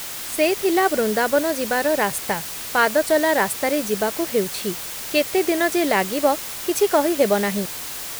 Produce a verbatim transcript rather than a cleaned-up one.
ସେ ଥିଲା ବୃନ୍ଦାବନ ଯିବାର ରାସ୍ତା, ପାଦଚଲା ରାସ୍ତାରେ ଯିବାକୁ ହେଉଛି, କେତେ ଦିନ ଯେ ଲାଗିବ କିଛି କହି ହେବ ନାହିଁ ।